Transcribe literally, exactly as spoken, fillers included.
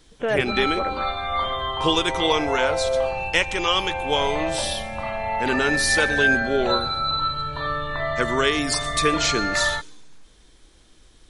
pandemic, political unrest, economic woes, and an unsettling war have raised tensions